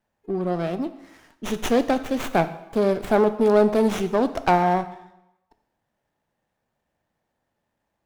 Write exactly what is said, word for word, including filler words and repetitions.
úroveň, že čo je tá cesta? To je samotný len ten život a